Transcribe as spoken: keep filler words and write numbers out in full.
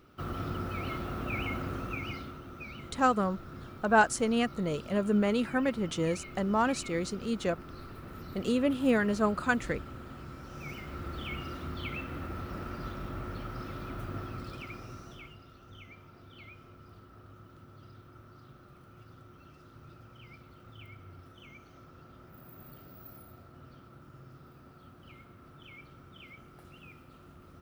Tell them about Saint Anthony and of the many hermitages and monasteries in Egypt, and even here in his own country.